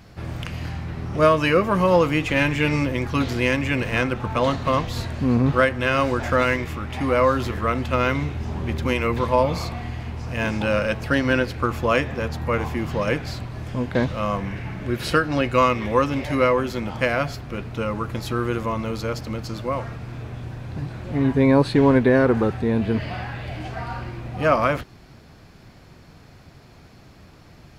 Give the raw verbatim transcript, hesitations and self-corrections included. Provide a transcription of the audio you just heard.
Well, the overhaul of each engine includes the engine and the propellant pumps. Mm-hmm. Right now we're trying for two hours of runtime between overhauls, and uh, at three minutes per flight, that's quite a few flights. Okay. Um, we've certainly gone more than two hours in the past, but uh, we're conservative on those estimates as well. Anything else you wanted to add about the engine? Yeah, I've